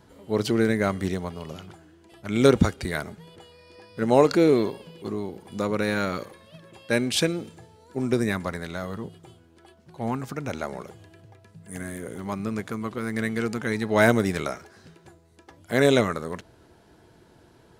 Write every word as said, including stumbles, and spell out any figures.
കുറച്ചുകൂടി ഇതിന് ഗാംഭീര്യം വന്നുള്ളതാണ്. നല്ലൊരു ഭക്തിഗാനം. പിന്നെ മോൾക്ക് ഒരു എന്താ പറയുക ടെൻഷൻ ഉണ്ടെന്ന് ഞാൻ പറയുന്നില്ല, ഒരു കോൺഫിഡൻ്റ് അല്ല മോള്. ഇങ്ങനെ വന്ന് നിൽക്കുമ്പോൾ എങ്ങനെയെങ്കിലും ഒന്ന് കഴിഞ്ഞ് പോയാൽ മതി എന്നുള്ളതാണ്. അങ്ങനെയല്ല വേണ്ടത്.